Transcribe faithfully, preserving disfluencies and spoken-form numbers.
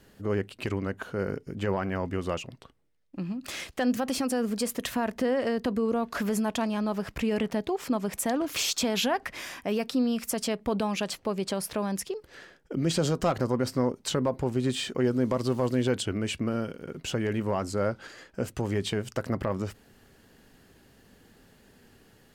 jaki kierunek działania objął zarząd. Ten dwa tysiące dwudziesty czwarty to był rok wyznaczania nowych priorytetów, nowych celów, ścieżek, jakimi chcecie podążać w powiecie ostrołęckim? Myślę, że tak. Natomiast no, trzeba powiedzieć o jednej bardzo ważnej rzeczy. Myśmy przejęli władzę w powiecie tak naprawdę w